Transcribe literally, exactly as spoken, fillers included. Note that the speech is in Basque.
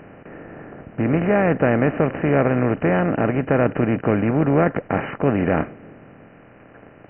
bi mila hemezortzigarren urtean argitaraturiko liburuak asko dira.